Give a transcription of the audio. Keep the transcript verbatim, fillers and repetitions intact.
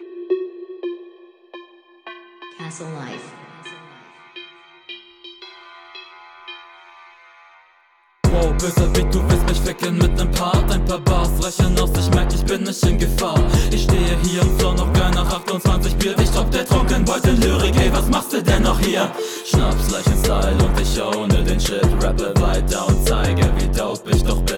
Castle life. Wow, böser wie du willst mich ficken mit nem Part. Ein paar Bars reichen aus, ich merk, ich bin nicht in Gefahr. Ich stehe hier im Flow, noch kein nach achtundzwanzig Bier. Ich drop der Trockenbeutel Lyrik, ey, was machst du denn noch hier? Schnaps, Leichenstyle und ich ohne den Shit. Rappe weiter und zeige, wie dope ich doch bin.